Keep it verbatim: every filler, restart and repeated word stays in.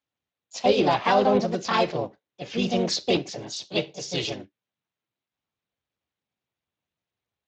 Taylor held onto the title, defeating Spinks in a split decision.